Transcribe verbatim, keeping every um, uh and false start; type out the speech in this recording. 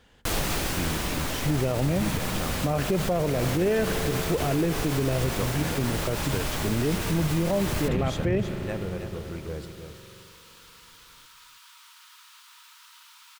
sous-armé, marqué par la guerre, surtout à l'est de la République démocratique du Congo. Nous dirons que la paix